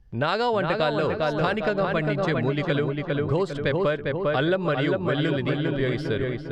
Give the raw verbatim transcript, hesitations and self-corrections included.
నాగా వంటకాల్లో స్థానికంగా పండించే మూలికలు, ఘోస్ట్ పెప్పర్, అల్లం మరియు వెల్లుల్లిని ఉపయోగిస్తారు.